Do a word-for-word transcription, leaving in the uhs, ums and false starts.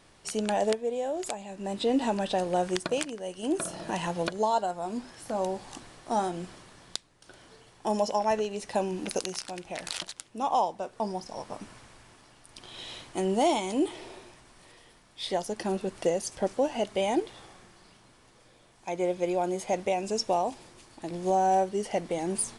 In my other videos, I have mentioned how much I love these baby leggings. I have a lot of them, so um, almost all my babies come with at least one pair. Not all, but almost all of them. And then she also comes with this purple headband. I did a video on these headbands as well. I love these headbands.